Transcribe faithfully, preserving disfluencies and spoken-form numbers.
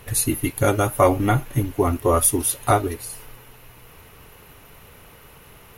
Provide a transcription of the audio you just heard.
Clasifica la fauna en cuanto a sus aves.